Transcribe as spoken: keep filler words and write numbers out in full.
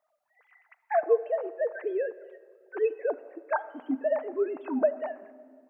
Avocat et patriote, Ricoeur participe à la Révolution moderne.